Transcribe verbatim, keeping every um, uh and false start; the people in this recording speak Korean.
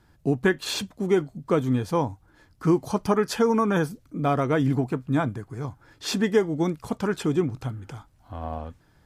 오펙 십구 개 국가 중에서 그 쿼터를 채우는 나라가 일곱 개뿐이 안 되고요. 십이 개국은 쿼터를 채우지 못합니다. 아,